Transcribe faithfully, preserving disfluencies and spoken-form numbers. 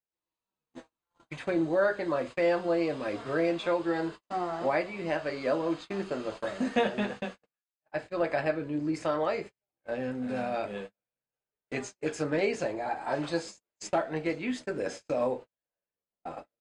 Between work and my family and my grandchildren, uh, why do you have a yellow tooth in the front? And I feel like I have a new lease on life, and uh, yeah. it's it's amazing. I, I'm just starting to get used to this. So uh,